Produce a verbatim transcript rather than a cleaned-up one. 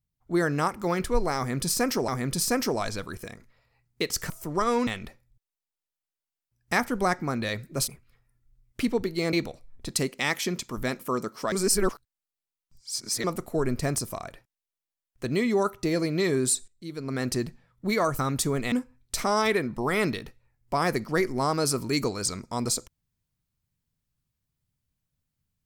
We are not going to allow him to centralize him to centralize everything. It's thrown end. After Black Monday, the people began able to take action to prevent further crises. Some of the court intensified. The New York Daily News even lamented, "We are come to an end, tied and branded by the great llamas of legalism on the Supreme."